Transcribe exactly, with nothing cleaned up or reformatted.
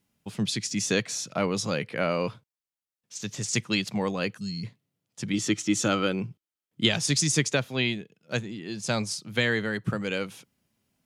from sixty-six, I was like, oh, statistically, it's more likely to be sixty-seven. Yeah, sixty-six definitely, I th- it sounds very, very primitive.